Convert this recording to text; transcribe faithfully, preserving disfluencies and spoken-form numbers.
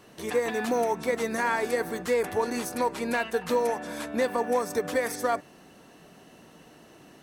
Anymore, getting high every day, police knocking at the door. Never was the best rap.